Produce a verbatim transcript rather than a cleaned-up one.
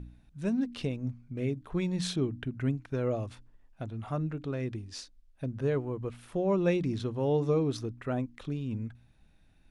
Then the king made Queen Isoud to drink thereof, and an hundred ladies, and there were but four ladies of all those that drank clean.